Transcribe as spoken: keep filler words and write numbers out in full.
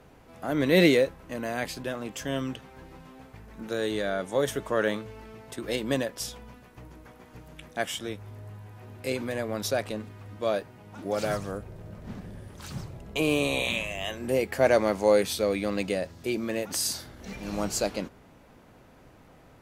I'm an idiot, and I accidentally trimmed the uh, voice recording to eight minutes. Actually, eight minute one second, but whatever. And they cut out my voice, so you only get eight minutes and one second.